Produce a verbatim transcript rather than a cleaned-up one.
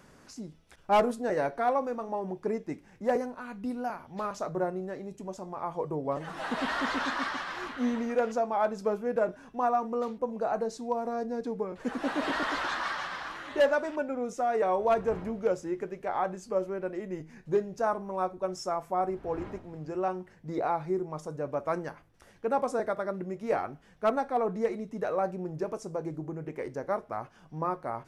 sih. Harusnya ya, kalau memang mau mengkritik, ya yang adil lah. Masa beraninya ini cuma sama Ahok doang? Giliran sama Anies Baswedan, malah melempem gak ada suaranya coba. Ya tapi menurut saya wajar juga sih ketika Anies Baswedan ini gencar melakukan safari politik menjelang di akhir masa jabatannya. Kenapa saya katakan demikian? Karena kalau dia ini tidak lagi menjabat sebagai Gubernur D K I Jakarta, maka